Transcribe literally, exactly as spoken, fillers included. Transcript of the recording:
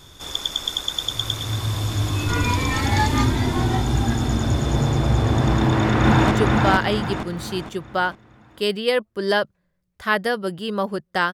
ꯆꯨꯞꯄ ꯑꯩꯒꯤ ꯄꯨꯟꯁꯤ ꯆꯨꯞꯄ ꯀꯦꯔꯤꯌꯔ ꯄꯨꯜꯂꯞ ꯊꯥꯗꯕꯒꯤ ꯃꯍꯨꯠꯇ